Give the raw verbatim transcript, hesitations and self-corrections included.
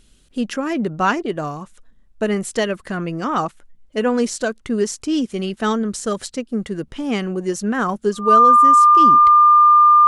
He tried to bite it off, but instead of coming off, it only stuck to his teeth, and he found himself sticking to the pan with his mouth as well as his feet.